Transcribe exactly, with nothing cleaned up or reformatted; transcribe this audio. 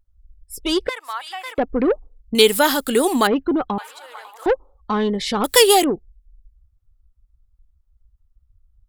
Speaker మాట్లాడేటప్పుడు నిర్వాహకులు మైకును of చేయడంతో ఆయన షాకయ్యారు.